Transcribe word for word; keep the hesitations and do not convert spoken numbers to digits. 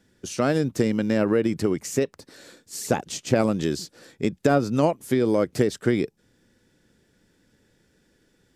Australian team are now ready to accept such challenges. It does not feel like Test cricket.